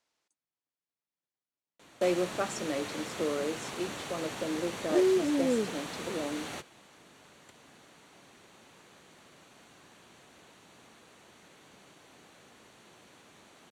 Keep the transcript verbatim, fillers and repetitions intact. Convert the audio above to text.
They were fascinating stories. Each one of them lived out his destiny to the end.